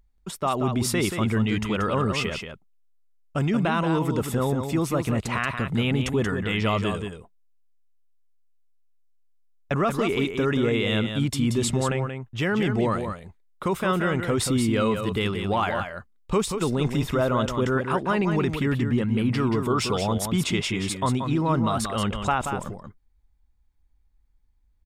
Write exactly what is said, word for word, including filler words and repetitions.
thought would be safe under new Twitter ownership. A new battle over the film feels like an attack of nanny Twitter deja vu. At roughly eight thirty a m E T this morning, Jeremy Boring, co-founder and co-C E O of The Daily Wire, posted a lengthy thread on Twitter outlining what appeared to be a major reversal on speech issues on the Elon Musk-owned platform.